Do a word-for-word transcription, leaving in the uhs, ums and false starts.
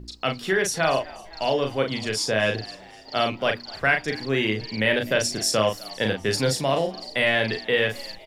I'm curious how all of what you just said um, like practically manifests itself in a business model, and if